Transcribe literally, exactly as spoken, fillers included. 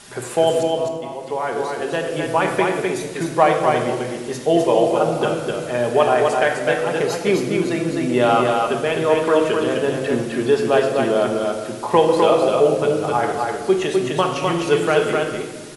perform the drivers, and then if my finger is too bright, maybe it's over or under uh, what I expect, then I can still using the, uh, the manual operation and then to, to this light to, uh, to close or open the iris, which is much user friendly.